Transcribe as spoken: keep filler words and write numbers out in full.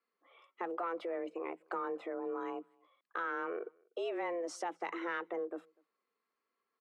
have gone through everything I've gone through in life. Um, even the stuff that happened before